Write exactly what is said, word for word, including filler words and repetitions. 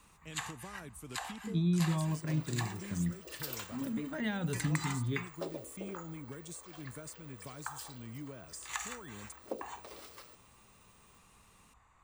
and provide for the people. E dou aula para empresas também. É bem variado, assim, tem dia. Fee-only registered investment advisors in the U S. Orient